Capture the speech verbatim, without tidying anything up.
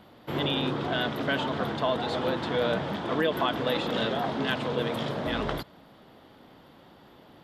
any uh, professional herpetologist would to a, a real population of natural living animals.